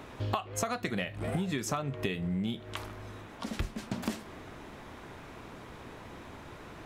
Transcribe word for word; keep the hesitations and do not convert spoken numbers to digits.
あ、下がっていくね。 にじゅうさんてんに。